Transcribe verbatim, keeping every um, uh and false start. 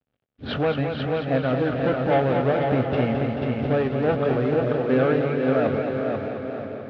Swimming and other football and rugby teams played locally at varying levels.